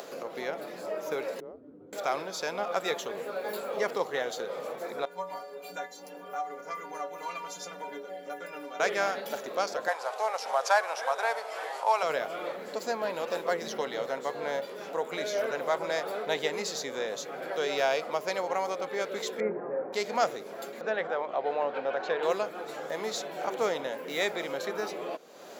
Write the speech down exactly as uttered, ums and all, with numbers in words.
τα οποία θεωρητικά φτάνουν σε ένα αδιέξοδο. Γι' αυτό χρειάζεται την πλατφόρμα. Εντάξει, αύριο μεθαύριο μπορούν να μπουν όλα μέσα σε ένα κομπιούτερ. Θα παίρνουν νουμεράκια, τα χτυπάς, θα κάνεις αυτό, να σου ματσάρει, να σου παντρεύει, όλα ωραία. Το θέμα είναι όταν υπάρχει δυσκολία, όταν υπάρχουν προκλήσεις, όταν υπάρχουν να γεννήσεις ιδέες. Το έι άι μαθαίνει από πράγματα τα οποία του έχεις πει και έχει μάθει. Δεν έχετε από μόνο του να τα ξέρει όλα. Εμείς αυτό είναι. Οι έμπειροι μεσίτες